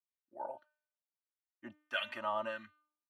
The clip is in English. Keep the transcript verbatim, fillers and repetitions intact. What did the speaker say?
world. You're dunking on him.